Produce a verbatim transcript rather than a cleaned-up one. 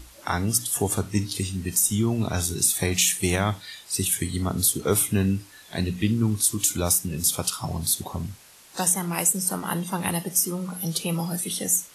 Angst vor verbindlichen Beziehungen, also es fällt schwer, sich für jemanden zu öffnen, eine Bindung zuzulassen, ins Vertrauen zu kommen. Was ja meistens so am Anfang einer Beziehung ein Thema häufig ist.